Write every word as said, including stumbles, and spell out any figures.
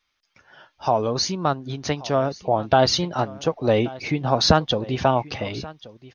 何老師問現正在黃大仙銀竹里勸學生早啲返屋企